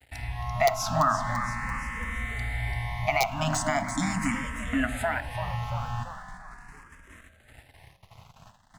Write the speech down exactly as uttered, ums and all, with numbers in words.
that swirl. And that makes that even in the front.